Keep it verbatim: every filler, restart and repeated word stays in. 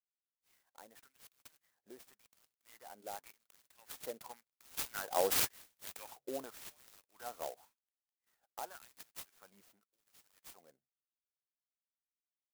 Eine Stunde später löste die Meldeanlage im Einkaufszentrum schnell aus, jedoch ohne Feuer oder Rauch. Alle Einsätze verliefen ohne Verletzungen.